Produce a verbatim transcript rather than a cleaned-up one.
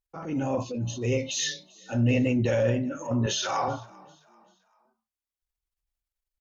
tapping off in flakes and raining down on the south.